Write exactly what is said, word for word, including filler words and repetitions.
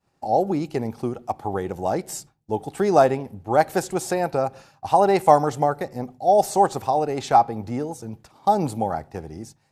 all week and include a parade of lights, local tree lighting, breakfast with Santa, a holiday farmers market, and all sorts of holiday shopping deals and tons more activities.